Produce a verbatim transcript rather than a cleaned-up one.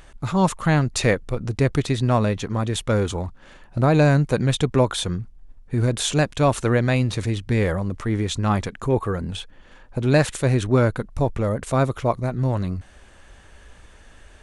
A half-crown tip put the deputy's knowledge at my disposal, and I learned that Mister Bloxham, who had slept off the remains of his beer on the previous night at Corcoran's, had left for his work at Poplar at five o'clock that morning.